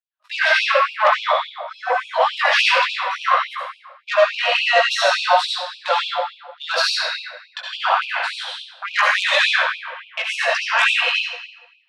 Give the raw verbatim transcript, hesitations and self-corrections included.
It's a tiny